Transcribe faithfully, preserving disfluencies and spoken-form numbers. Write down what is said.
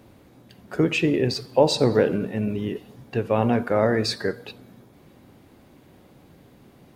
Kuchi is also written in the Devanagari script.